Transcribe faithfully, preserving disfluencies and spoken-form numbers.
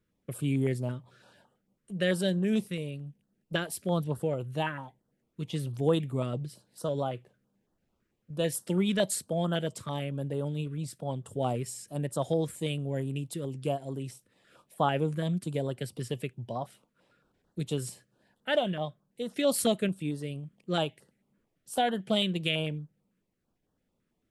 a few years now. There's a new thing that spawns before that, which is void grubs. So like, there's three that spawn at a time, and they only respawn twice, and it's a whole thing where you need to get at least five of them to get like a specific buff, which is, I don't know, it feels so confusing. Like, started playing the game,